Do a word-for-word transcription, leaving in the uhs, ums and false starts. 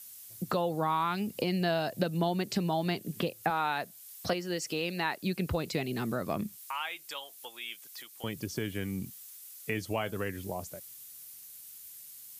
go wrong in the, the moment to moment uh, plays of this game that you can point to any number of them. I don't believe the two point decision is why the Raiders lost that.